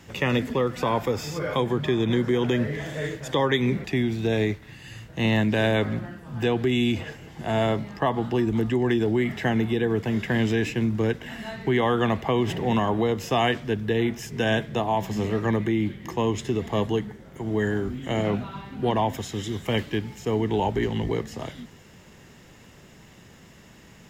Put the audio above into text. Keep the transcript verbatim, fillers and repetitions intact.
county clerk's office over to the new building starting Tuesday, and um, they'll be uh, probably the majority of the week trying to get everything transitioned, but we are going to post on our website the dates that the offices are going to be closed to the public, where uh, what office is affected, so it'll all be on the website.